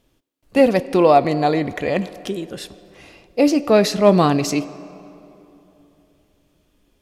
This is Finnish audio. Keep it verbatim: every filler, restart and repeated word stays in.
Tervetuloa Minna Lindgren. Kiitos. Esikoisromaanisi